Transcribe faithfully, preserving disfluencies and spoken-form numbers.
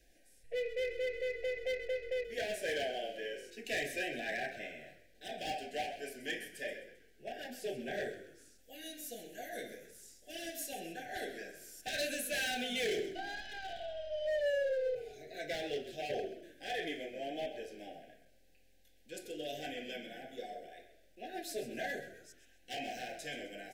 Beyonce don't want this. She can't sing like I can. I'm about to drop this mixtape. Why I'm so nervous? Why I'm so nervous? Why I'm so nervous? How does it sound to you? I got a little cold. I didn't even warm up this morning. Just a little honey and lemon, I'll be alright. Why I'm so nervous? I'm a high tenor when I